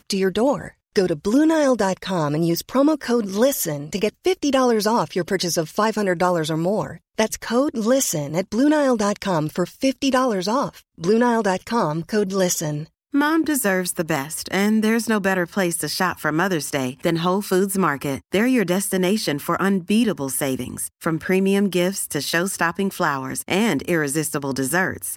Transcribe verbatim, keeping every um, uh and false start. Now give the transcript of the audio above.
to your door. Go to Blue Nile dot com and use promo code LISTEN to get fifty dollars off your purchase of five hundred dollars or more. That's code LISTEN at Blue Nile dot com for fifty dollars off. Blue Nile dot com, code LISTEN. Mom deserves the best, and there's no better place to shop for Mother's Day than Whole Foods Market. They're your destination for unbeatable savings, from premium gifts to show-stopping flowers and irresistible desserts.